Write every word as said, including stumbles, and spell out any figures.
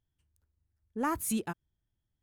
láti